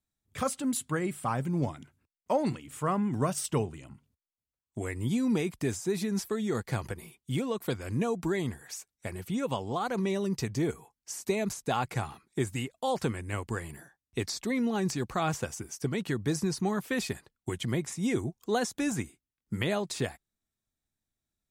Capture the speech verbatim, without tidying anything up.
Custom Spray five in one. Only from Rust-Oleum. When you make decisions for your company, you look for the no-brainers. And if you have a lot of mailing to do, Stamps dot com is the ultimate no-brainer. It streamlines your processes to make your business more efficient, which makes you less busy. Mail check.